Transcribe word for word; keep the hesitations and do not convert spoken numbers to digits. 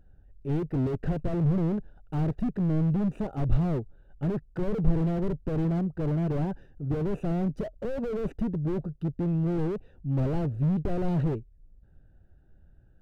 एक लेखापाल म्हणून आर्थिक नोंदींचा अभाव आणि कर भरण्यावर परिणाम करणाऱ्या व्यवसायांच्या अव्यवस्थित बुक किपिंगमुळे मला वीट आला आहे.